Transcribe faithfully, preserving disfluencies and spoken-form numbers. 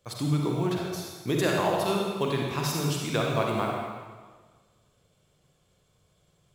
was Dube geholt hat. Mit der Raute und den passenden Spielern war die Mann